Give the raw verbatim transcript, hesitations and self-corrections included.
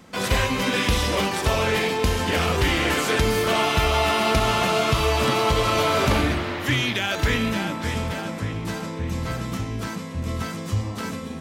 Männlich und treu, ja wir sind frei. Wie der Wind.